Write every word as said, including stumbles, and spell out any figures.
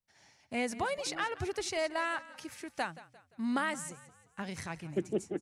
אז בואי נשאל פשוט השאלה כפשוטה. מה זה עריכה גנטית?